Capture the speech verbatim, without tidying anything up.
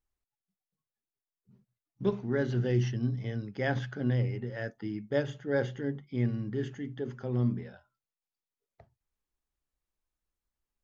Book reservation in Gasconade at the best restaurant in District of Columbia.